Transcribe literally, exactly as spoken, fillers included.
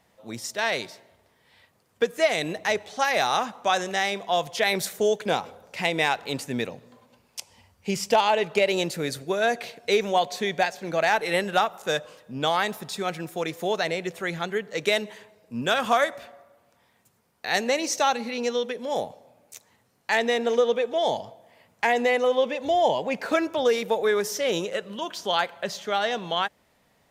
We stayed. But then a player by the name of James Faulkner came out into the middle. He started getting into his work, even while two batsmen got out. It ended up for nine for two hundred forty-four. They needed three hundred. Again, no hope. And then he started hitting a little bit more. And then a little bit more. And then a little bit more. We couldn't believe what we were seeing. It looked like Australia might